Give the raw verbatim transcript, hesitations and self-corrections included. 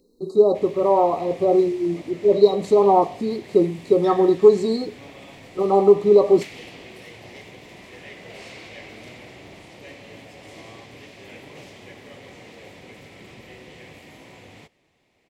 vecchietto, però è per, i- per gli anzianotti, che- chiamiamoli così, non hanno più la possibilità.